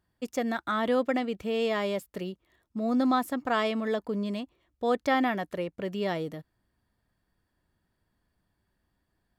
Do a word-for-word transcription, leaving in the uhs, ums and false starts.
ച്ചെന്ന ആരോപണവിധേയയായ സ്ത്രീ മൂന്നുമാസം പ്രായമുള്ള കുഞ്ഞിനെ പോറ്റാനാണത്രേ പ്രതിയായത്